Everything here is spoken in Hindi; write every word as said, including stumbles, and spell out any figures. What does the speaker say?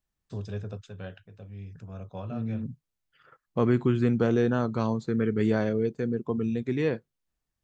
सोच रहे थे तब से बैठ के, तभी तुम्हारा कॉल आ गया। हम्म। अभी कुछ दिन पहले ना गांव से मेरे भैया आए हुए थे मेरे को मिलने के लिए।